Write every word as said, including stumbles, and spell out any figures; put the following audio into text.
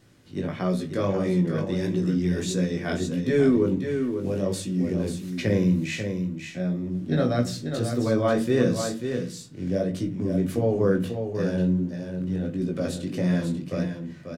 you know, how's it going, or at the end of the year say, how did you do, and what else are you going to change, change. And, you know, that's just the way life is. You got to keep moving forward and, and, you know, do the best you can. But